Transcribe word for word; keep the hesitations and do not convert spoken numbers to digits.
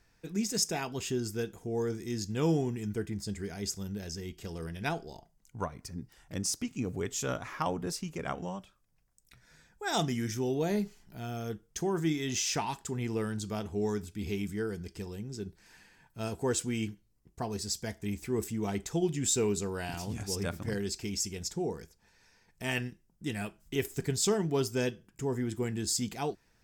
at least establishes that Horth is known in thirteenth century Iceland as a killer and an outlaw. Right. And and speaking of which, uh, how does he get outlawed? Well, in the usual way. Uh, Torvi is shocked when he learns about Horth's behavior and the killings. And, uh, of course, we probably suspect that he threw a few I told you so's around yes, while he definitely. prepared his case against Horth. And, you know, if the concern was that Torvi was going to seek out